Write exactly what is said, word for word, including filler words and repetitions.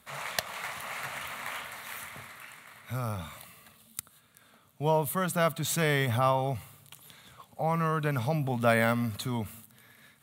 Well, first I have to say how honored and humbled I am to